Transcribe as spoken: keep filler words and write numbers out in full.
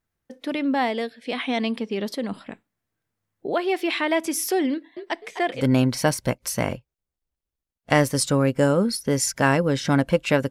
توتر بالغ في أحيان كثيرة أخرى، وهي في حالات السلم أكثر. The named suspects say. As the story goes, this guy was shown a picture of the